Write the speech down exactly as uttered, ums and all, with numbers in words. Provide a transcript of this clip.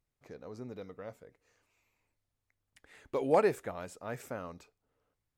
I was in the demographic. But what if, guys, I found